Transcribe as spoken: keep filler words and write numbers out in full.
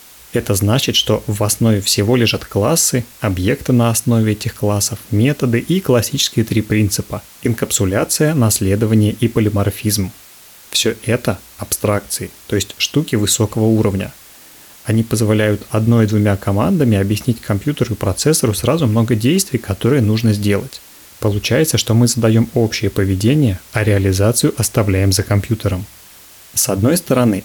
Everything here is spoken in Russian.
Это значит, что в основе всего лежат классы, объекты на основе этих классов, методы и классические три принципа – инкапсуляция, наследование и полиморфизм. Все это абстракции, то есть штуки высокого уровня. Они позволяют одной-двумя командами объяснить компьютеру и процессору сразу много действий, которые нужно сделать. Получается, что мы задаем общее поведение, а реализацию оставляем за компьютером. С одной стороны,